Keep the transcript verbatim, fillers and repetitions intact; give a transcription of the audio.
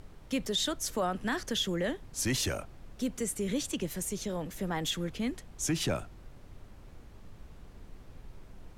Gibt es Schutz vor und nach der Schule? Sicher. Gibt es die richtige Versicherung für mein Schulkind? Sicher.